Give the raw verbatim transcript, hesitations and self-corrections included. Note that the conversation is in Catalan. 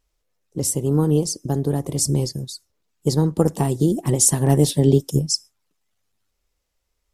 Les cerimònies van durar tres mesos i es van portar allí a les sagrades relíquies.